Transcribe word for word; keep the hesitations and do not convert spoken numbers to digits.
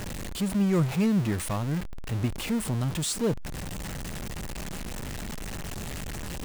Give me your hand, dear father, and be careful not to slip."